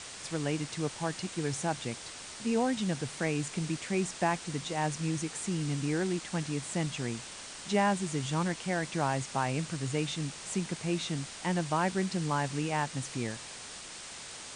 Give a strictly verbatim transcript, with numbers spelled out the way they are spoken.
It's related to a particular subject. The origin of the phrase can be traced back to the jazz music scene in the early twentieth century. Jazz is a genre characterized by improvisation, syncopation, and a vibrant and lively atmosphere.